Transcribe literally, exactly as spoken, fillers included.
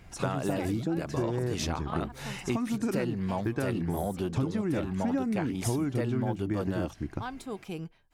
Ben, la vie d'abord déjà, hein. Et puis tellement, tellement de dons, tellement de charisme, tellement de bonheur.